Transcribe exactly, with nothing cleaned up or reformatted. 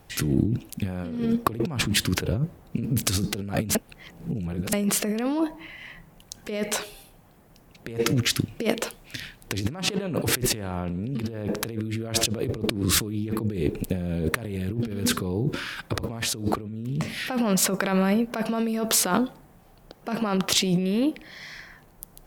účtů. Mm. Kolik máš účtů teda? To jsou teda na, Inst- oh na Instagramu? Pět. Pět účtů? Pět. Takže ty máš jeden oficiální, kde, který využíváš třeba i pro tu svoji jakoby, eh, kariéru pěveckou, a pak máš soukromý. Pak mám soukromý, pak mám jeho psa, pak mám třídní